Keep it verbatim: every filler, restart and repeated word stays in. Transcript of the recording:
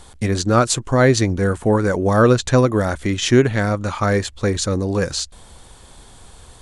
It is not surprising, therefore, that wireless telegraphy should have the highest place on the list.